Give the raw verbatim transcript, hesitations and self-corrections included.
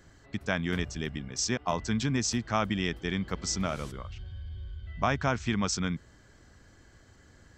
kokpitten yönetilebilmesi, altıncı nesil kabiliyetlerin kapısını aralıyor. Baykar firmasının